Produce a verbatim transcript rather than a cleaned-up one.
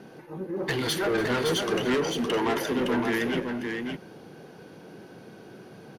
En los federados corrió junto a Marcelo Bandini.